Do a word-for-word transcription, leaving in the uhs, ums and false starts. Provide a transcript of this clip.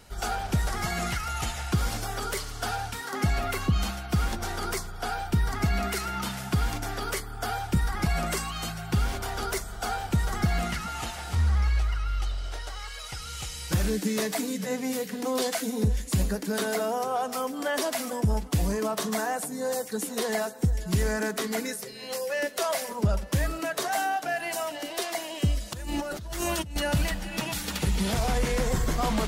Yaki devi ek no yaki sekakarala nam nahat no hoy wak nasi ek siyak yerati minis we tawwa pennata berinam nimmatum yalit haye am